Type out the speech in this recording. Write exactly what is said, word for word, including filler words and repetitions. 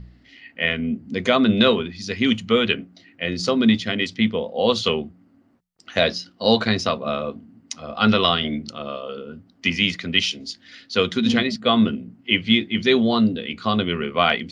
And the government knows it's a huge burden. And so many Chinese people also has all kinds of uh, uh, underlying uh, disease conditions. So to the Chinese government, if you if they want the economy revived,